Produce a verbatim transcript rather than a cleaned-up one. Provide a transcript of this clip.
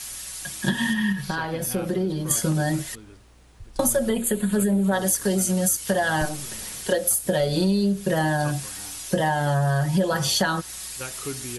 Ai, é sobre isso, né? Bom saber que você tá fazendo várias coisinhas pra, pra distrair, pra, pra relaxar